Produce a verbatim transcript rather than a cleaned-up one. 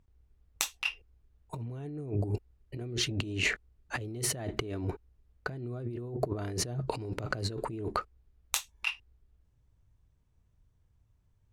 Omwana ogu n'omushigajo aine esaati emwe kandi niwe abaire ow'okubanza omu mpaka z'okwiruka.